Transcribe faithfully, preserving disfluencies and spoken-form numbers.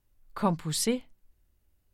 Composé